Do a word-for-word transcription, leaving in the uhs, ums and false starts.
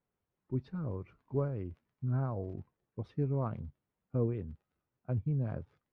Bwytäwr, gwe, ngawl, rhoshirwaun, hywyn, anhunedd.